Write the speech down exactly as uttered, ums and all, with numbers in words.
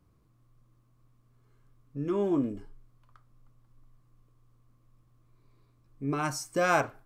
نون. مصدر